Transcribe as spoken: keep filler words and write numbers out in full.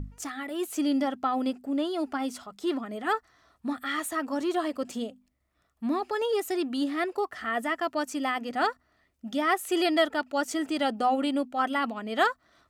चाँडै सिलिन्डर पाउने कुनै उपाय छ कि भनेर म आशा गरिरहेको थिएँ। म पनि यसरी बिहानको खाजाका पछि लागेर ग्यास सिलिन्डरका पछिल्तिर दौडिनु पर्ला भनेर